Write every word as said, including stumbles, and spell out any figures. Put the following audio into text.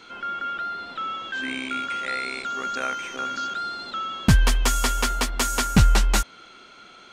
Z K Productions.